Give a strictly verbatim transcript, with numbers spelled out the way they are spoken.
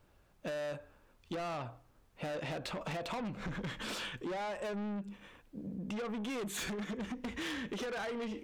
Äh, ja, Herr, Herr, to- Herr Tom. ja, ähm, ja, wie geht's? ich hätte eigentlich